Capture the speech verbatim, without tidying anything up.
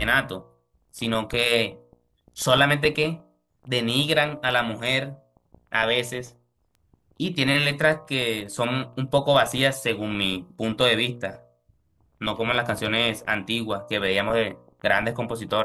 vallenato, sino que solamente que denigran a la mujer a veces y tienen letras que son un poco vacías según mi punto de vista, no como las canciones antiguas que veíamos de grandes compositores.